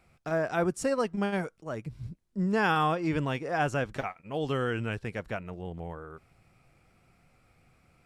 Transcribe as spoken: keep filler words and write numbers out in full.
I, I would say like my like now even like as I've gotten older and I think I've gotten a little more